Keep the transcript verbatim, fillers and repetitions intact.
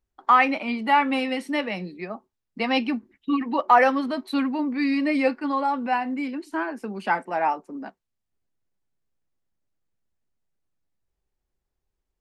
Aynı ejder meyvesine benziyor. Demek ki turbu, aramızda turbun büyüğüne yakın olan ben değilim. Sensin bu şartlar altında.